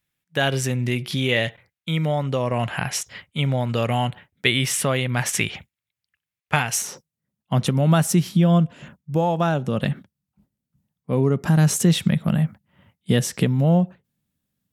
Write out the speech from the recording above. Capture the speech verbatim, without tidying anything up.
در زندگی ایمانداران هست، ایمانداران به عیسی مسیح. پس آنچه ما مسیحیان باور داریم و او را پرستش میکنیم یه است که ما